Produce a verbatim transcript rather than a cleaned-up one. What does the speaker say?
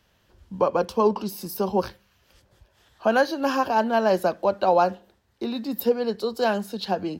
batho ba utlwisise hore hona jena ha re analyze quarter one e le ditshebeletso tse yang setjhabeng